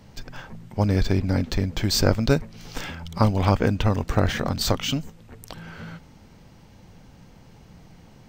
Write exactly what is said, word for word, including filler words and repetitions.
one eighty, nineteen, two seventy, and we'll have internal pressure and suction.